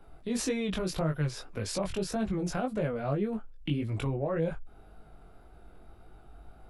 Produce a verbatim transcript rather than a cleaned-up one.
You see, Toastarkers, the softer sentiments have their value, even to a warrior.